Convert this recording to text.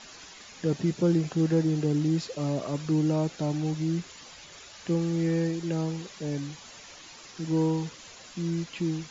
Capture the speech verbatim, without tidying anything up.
The people included in the list are Abdullah Tarmugi, Tung Yue Nang and Goh Ee Choo.